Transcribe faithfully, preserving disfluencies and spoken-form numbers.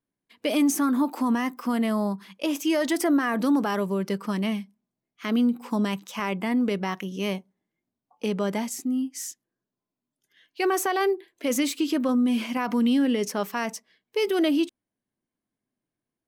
به انسانها کمک کنه و احتیاجات مردم رو برآورده کنه، همین کمک کردن به بقیه عبادت نیست؟ یا مثلا پزشکی که با مهربونی و لطافت بدون هیچ